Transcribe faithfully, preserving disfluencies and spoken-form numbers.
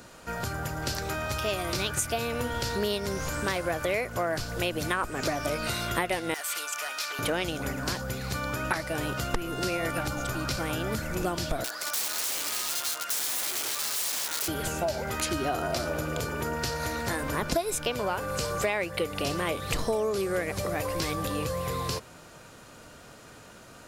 Okay, the next game, me and my brother, or maybe not my brother, I don't know if he's going to be joining or not, are going, we, we are going to be playing Lumber Defaultio. Um, I play this game a lot. Very good game. I totally re recommend you